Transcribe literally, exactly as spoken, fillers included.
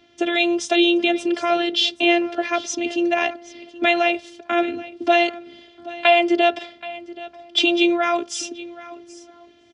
considering studying dance in college and perhaps making that my life, um, but I ended up changing routes.